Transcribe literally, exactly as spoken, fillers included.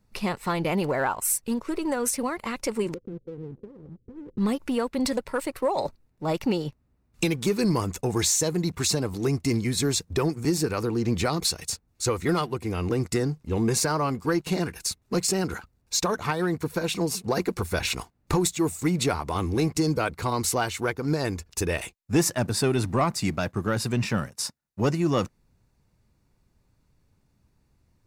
can't find anywhere else, including those who aren't actively looking for a new job, might be open to the perfect role, like me. In a given month, over seventy percent of LinkedIn users don't visit other leading job sites. So if you're not looking on LinkedIn, you'll miss out on great candidates like Sandra. Start hiring professionals like a professional. Post your free job on linkedin dot com slash recommend today. This episode is brought to you by Progressive Insurance. Whether you love